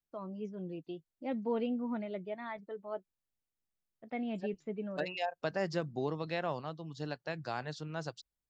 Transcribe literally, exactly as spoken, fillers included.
Song ही सुन रही थी यार, बोरिंग होने लग गया ना आजकल बहुत। पता नहीं, अजीब से दिन हो रहे भाई हैं। यार पता है, जब बोर वगैरह हो ना तो मुझे लगता है गाने सुनना सबसे